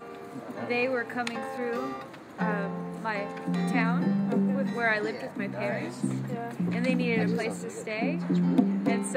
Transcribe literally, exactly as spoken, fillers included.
They were coming through um, my town with where I lived with my parents, and they needed a place to stay. And so